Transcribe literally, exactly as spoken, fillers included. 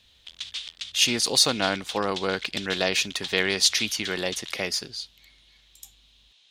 She is also known for her work in relation to various treaty-related cases.